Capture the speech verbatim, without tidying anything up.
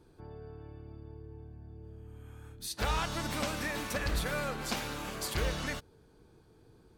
Start with good intentions, strictly